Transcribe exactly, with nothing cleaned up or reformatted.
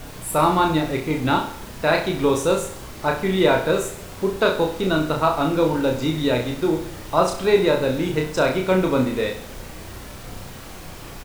ಸಾಮಾನ್ಯ ಎಕಿಡ್ನಾ, Tachyglossus, aculeatus ಪುಟ್ಟ ಕೊಕ್ಕಿನಂತಹ ಅಂಗವುಳ್ಳ ಜೀವಿಯಾಗಿದ್ದು ಆಸ್ಟ್ರೇಲಿಯಾದಲ್ಲಿ ಹೆಚ್ಚಾಗಿ ಕಂಡುಬಂದಿದೆ.